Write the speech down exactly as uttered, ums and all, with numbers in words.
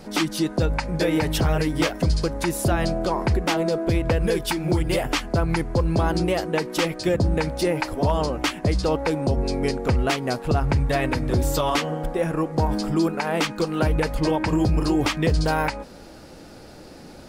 Chỉ chỉ tật đây à cha rìa chung bật chỉ sign cọ cái đằng nơi pe đã nơi chỉ mùi nè ta mi pon man nè đã che kết nâng che wall ai to từng một miền còn lại nà khlang đai nâng từ son te robot luôn ai còn lại đã thua rum ru nè na